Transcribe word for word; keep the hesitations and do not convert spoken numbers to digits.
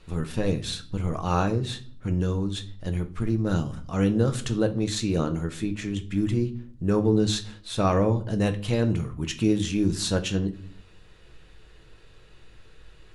of her face, but her eyes, her nose, and her pretty mouth are enough to let me see on her features beauty, nobleness, sorrow, and that candor which gives youth such an